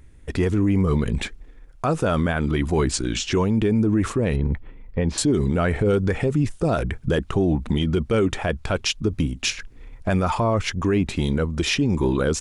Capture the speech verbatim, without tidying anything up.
At every moment, other manly voices joined in the refrain, and soon I heard the heavy thud that told me the boat had touched the beach, and the harsh grating of the shingle as